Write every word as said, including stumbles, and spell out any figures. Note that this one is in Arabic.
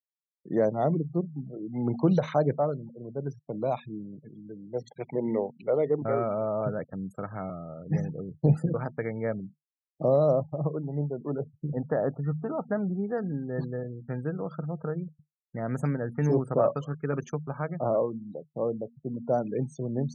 يعني عامل الدور من كل حاجة فعلا. المدرس الفلاح اللي الناس بتخاف منه، لا لا جامد اه قوي. اه لا كان بصراحة جامد قوي، تمثيله حتى كان جامد. اه قول لي مين ده تقول. انت انت شفت له افلام جديدة اللي اللي بتنزل له اخر فترة دي؟ يعني مثلا من شفت، ألفين وسبعتاشر كده بتشوف له حاجة؟ هقول لك هقول لك الفيلم بتاع الانس والنمس